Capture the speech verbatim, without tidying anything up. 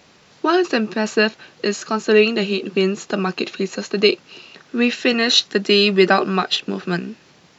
While it's impressive is considering the headwinds the market faces today we finished the day without much movement